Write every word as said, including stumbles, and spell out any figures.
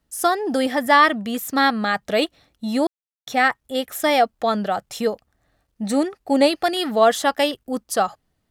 सन् दुई हजार बिसमा मात्रै यो सङ्ख्या एक सय पन्ध्र थियो, जुन कुनै पनि वर्षकै उच्च हो।